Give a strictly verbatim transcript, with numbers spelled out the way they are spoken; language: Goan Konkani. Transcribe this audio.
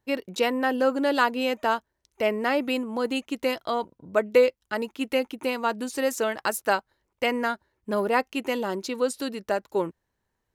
मागीर जेन्ना लग्न लागीं येता तेन्नाय बीन मदीं कितें अ बड्डे आनी कितें कितें वा दुसरे सण आसता तेन्ना न्हवऱ्याक कितें ल्हानशी वस्तू दितात कोण